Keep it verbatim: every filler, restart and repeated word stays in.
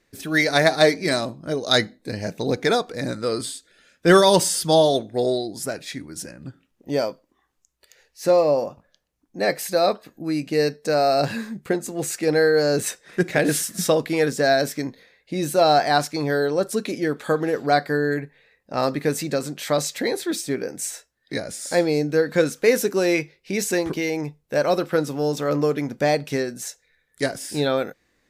Three, I, I, you know, I, I had to look it up, and those, they were all small roles that she was in. Yep. So, next up, we get uh, Principal Skinner as kind of sulking at his desk, and he's uh, asking her, let's look at your permanent record, uh, because he doesn't trust transfer students. Yes. I mean, they're, because basically, he's thinking that other principals are unloading the bad kids. Yes. You know,